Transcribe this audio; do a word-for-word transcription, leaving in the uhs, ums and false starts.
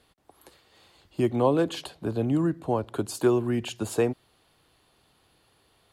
He acknowledged that a new report could still reach the same